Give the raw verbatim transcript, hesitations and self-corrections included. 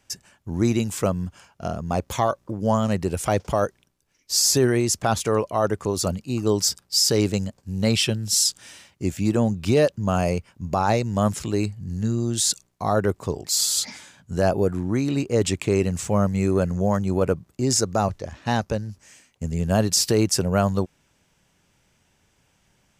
reading from uh, my part one. I did a five-part series, pastoral articles on Eagles Saving Nations. If you don't get my bi-monthly news articles that would really educate, inform you, and warn you what is about to happen in the United States and around the world,